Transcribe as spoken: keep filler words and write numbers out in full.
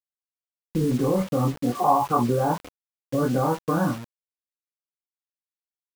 The dorsum is also black or dark brown.